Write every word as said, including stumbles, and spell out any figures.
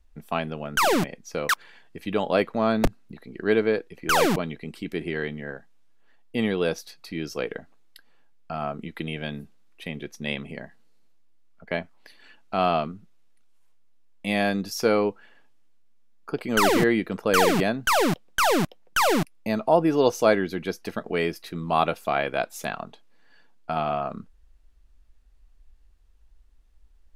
and find the ones that you made. So if you don't like one, you can get rid of it. If you like one, you can keep it here in your in your list to use later. Um, you can even change its name here. Okay, um, and so clicking over here, you can play it again. And all these little sliders are just different ways to modify that sound. Um,